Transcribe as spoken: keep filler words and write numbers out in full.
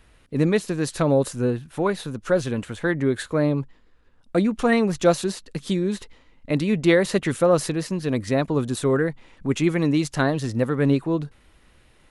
In the midst of this tumult, the voice of the president was heard to exclaim, "Are you playing with justice, accused? And do you dare set your fellow citizens an example of disorder, which even in these times has never been equaled?"